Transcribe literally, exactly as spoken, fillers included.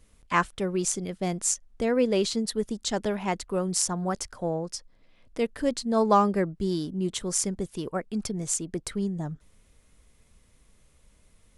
After recent events, their relations with each other had grown somewhat cold. There could no longer be mutual sympathy or intimacy between them.